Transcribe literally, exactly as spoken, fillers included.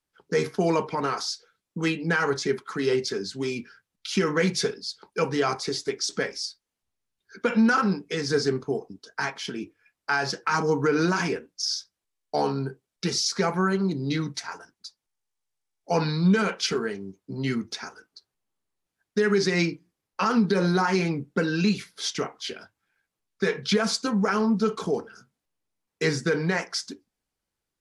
They fall upon us, we narrative creators, we curators of the artistic space. But none is as important, actually, as our reliance on discovering new talent, on nurturing new talent. There is an underlying belief structure that just around the corner is the next